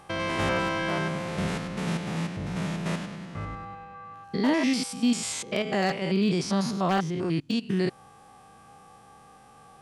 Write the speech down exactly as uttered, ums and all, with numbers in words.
La justice est la licence morale et politique.